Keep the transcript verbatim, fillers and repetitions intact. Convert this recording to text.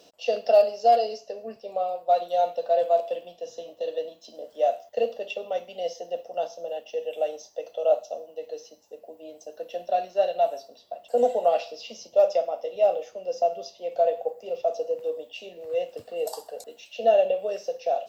Centralizarea este ultima variantă care v-ar permite să interveniți imediat. Cred că cel mai bine este să depun asemenea cereri la inspectorat sau unde găsiți de cuviință, că centralizare n-aveți cum să faceți. Că nu cunoașteți și situația materială și unde s-a dus fiecare copil față de domiciliu, et cetera, et cetera. Deci cine are nevoie să ceară.